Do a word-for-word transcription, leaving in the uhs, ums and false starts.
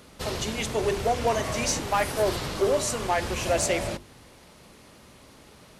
Genius, but with one one, a decent micro, awesome micro, should I say, from